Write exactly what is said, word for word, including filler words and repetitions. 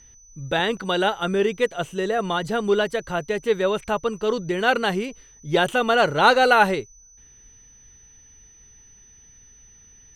Bank मला अमेरिकेत असलेल्या माझ्या मुलाच्या खात्याचे व्यवस्थापन करू देणार नाही याचा मला राग आला आहे.